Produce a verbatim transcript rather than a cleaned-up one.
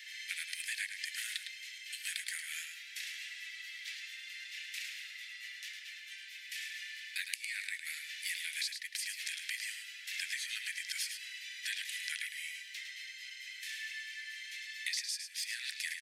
Aquí arriba y en la descripción del vídeo te dejo la meditación de la Kundalini. Es esencial que